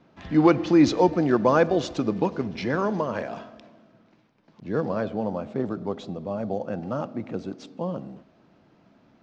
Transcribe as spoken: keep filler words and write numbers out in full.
You would please open your Bibles to the book of Jeremiah. Jeremiah is one of my favorite books in the Bible, and not because it's fun.